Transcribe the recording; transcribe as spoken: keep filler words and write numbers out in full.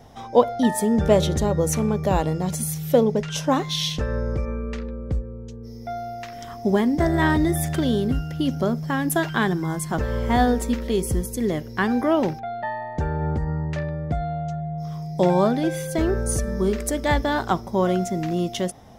or eating vegetables from a garden that is filled with trash? When the land is clean, people, plants and animals have healthy places to live and grow. All these things work together according to nature's